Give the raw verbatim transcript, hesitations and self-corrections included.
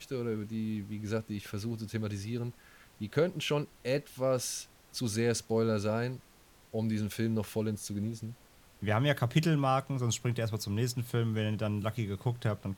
oder über die, wie gesagt, die ich versuche zu thematisieren, die könnten schon etwas zu sehr Spoiler sein, um diesen Film noch vollends zu genießen. Wir haben ja Kapitelmarken, sonst springt ihr erstmal zum nächsten Film. Wenn ihr dann Lucky geguckt habt, dann